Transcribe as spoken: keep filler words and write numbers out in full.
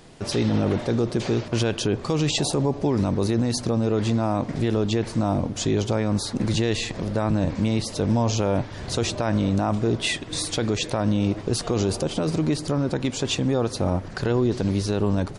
Nawet tego typu rzeczy. Korzyść jest obopólna, bo z jednej strony rodzina wielodzietna, przyjeżdżając gdzieś w dane miejsce, może coś taniej nabyć, z czegoś taniej skorzystać, a z drugiej strony taki przedsiębiorca kreuje ten wizerunek.